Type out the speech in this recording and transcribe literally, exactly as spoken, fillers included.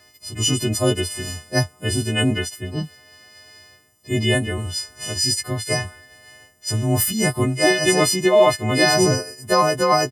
Så du synes, det er den tredje bedste film? Ja. Og jeg synes, det er den anden bedste film. Mm. Det er Indiana Jones. Og det sidste koster. Ja. Så nummer fire kun. Ja, det, det må jeg sige, det overrasker mig. Ja, altså, der var, der var